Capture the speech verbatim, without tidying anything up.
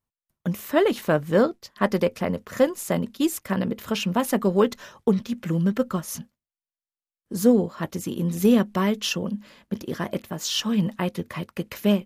Und völlig verwirrt hatte der kleine Prinz seine Gießkanne mit frischem Wasser geholt und die Blume begossen. So hatte sie ihn sehr bald schon mit ihrer etwas scheuen Eitelkeit gequält.